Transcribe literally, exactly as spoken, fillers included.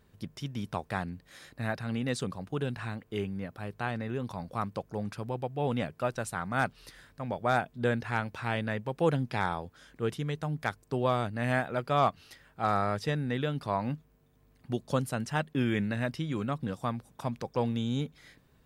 กิจที่ดีต่อกันนะฮะทั้งนี้ในส่วนของผู้เดินทางเองเนี่ยภายใต้ในเรื่องของความตกลง Travel Bubble เนี่ยก็จะสามารถต้องบอกว่าเดินทางภายใน Bubble ดังกล่าวโดยที่ไม่ต้องกักตัวนะฮะแล้วก็เช่นในเรื่องของบุคคลสัญชาติอื่นนะฮะที่อยู่นอกเหนือความความตกลงนี้